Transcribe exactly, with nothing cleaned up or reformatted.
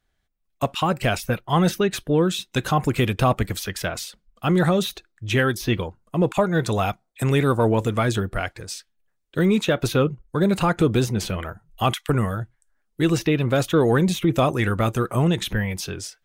a podcast that honestly explores the complicated topic of success. I'm your host, Jared Siegel. I'm a partner at Delap and leader of our wealth advisory practice. During each episode, we're going to talk to a business owner, entrepreneur, real estate investor, or industry thought leader about their own experiences